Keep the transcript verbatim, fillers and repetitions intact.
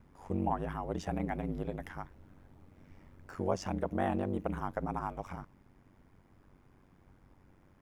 คุณหมออย่าหาว่าดิฉันอย่างนั้นอย่างนี้เลยนะคะคือว่าฉันกับแม่เนี่ยมีปัญหากันมานานแล้วค่ะ